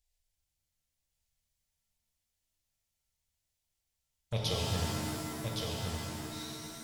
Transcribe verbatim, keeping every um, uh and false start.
맞죠. 네. 맞죠. 네.